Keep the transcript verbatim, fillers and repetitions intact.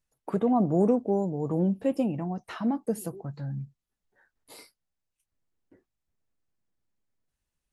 그동안 모르고 뭐 롱패딩 이런 거 다 맡겼었거든.